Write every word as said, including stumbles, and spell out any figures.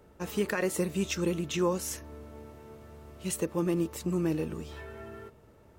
La fiecare serviciu religios este pomenit numele Lui.